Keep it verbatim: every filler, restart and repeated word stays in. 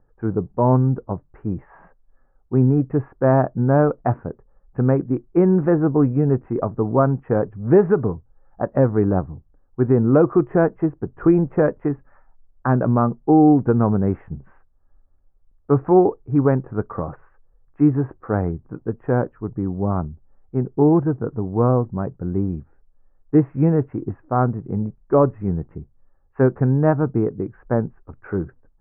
through the bond of peace. We need to spare no effort to make the invisible unity of the one church visible at every level, within local churches, between churches, and among all denominations. Before he went to the cross, Jesus prayed that the church would be one in order that the world might believe. This unity is founded in God's unity, so it can never be at the expense of truth.